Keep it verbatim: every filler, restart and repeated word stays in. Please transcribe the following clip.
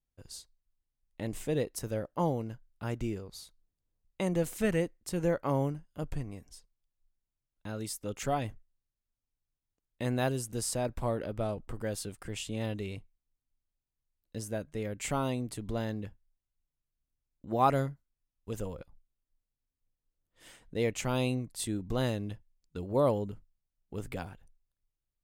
and fit it to their own ideals, and to fit it to their own opinions. At least they'll try. And that is the sad part about progressive Christianity, is that they are trying to blend water with oil. They are trying to blend the world with God.